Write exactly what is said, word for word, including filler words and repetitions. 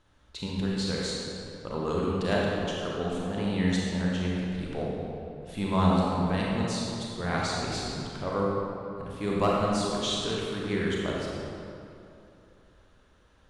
Team thirty-six, but a load of debt which crippled for many years the energy of the people. A few miles of embankments which the grass hastened to cover, and a few abutments which stood for years by the